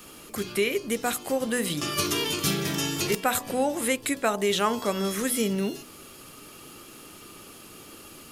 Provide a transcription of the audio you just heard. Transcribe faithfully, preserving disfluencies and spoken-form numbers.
Écoutez des parcours de vie. Des parcours vécus par des gens comme vous et nous,